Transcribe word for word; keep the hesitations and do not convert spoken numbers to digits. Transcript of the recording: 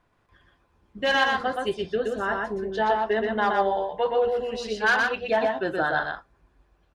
دلم میخواست یکی دو ساعت اونجا بمونم و با گلفروشی هم یه گپ بزنم.